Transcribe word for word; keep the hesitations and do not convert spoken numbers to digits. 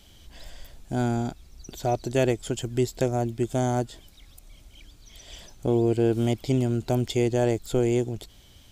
सात हज़ार एक सौ छब्बीस तक आज बिका आज। और मेथी न्यूनतम छः हज़ार एक सौ एक